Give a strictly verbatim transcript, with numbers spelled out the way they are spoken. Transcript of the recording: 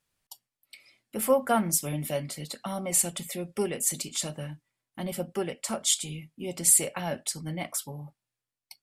Before guns were invented, armies had to throw bullets at each other, and if a bullet touched you, you had to sit out till the next war.